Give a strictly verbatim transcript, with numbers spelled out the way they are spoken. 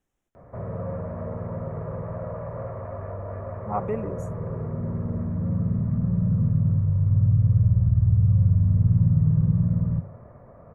Ah, beleza.